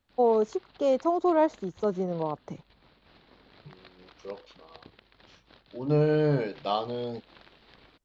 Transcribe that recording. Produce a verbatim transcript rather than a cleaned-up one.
더 쉽게 청소를 할 수 있어지는 것 같아. 음, 그렇구나. 오늘 나는